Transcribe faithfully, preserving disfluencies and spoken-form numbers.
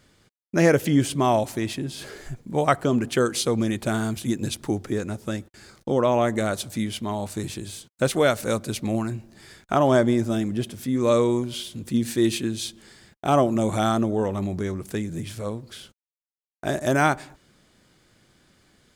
They had a few small fishes. Boy, I come to church so many times to get in this pulpit, and I think, Lord, all I got is a few small fishes. That's the way I felt this morning. I don't have anything but just a few loaves and a few fishes. I don't know how in the world I'm going to be able to feed these folks. And I,